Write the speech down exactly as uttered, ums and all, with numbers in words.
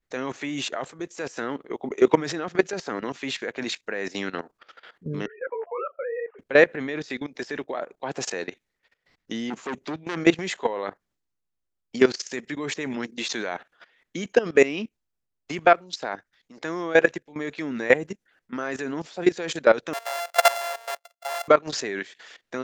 Então eu fiz alfabetização, eu, eu comecei na alfabetização, não fiz aqueles prézinho, não. Hum. Pré, primeiro, segundo, terceiro, quarta série. E foi tudo na mesma escola. E eu sempre gostei muito de estudar. E também de bagunçar. Então eu era tipo meio que um nerd, mas eu não sabia só estudar, eu também bagunceiros. Então